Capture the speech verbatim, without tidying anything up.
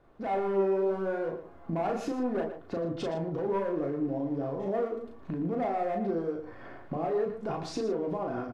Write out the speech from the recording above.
就買燒肉就撞到嗰個女網友。我原本啊諗住買一盒燒肉翻嚟啊，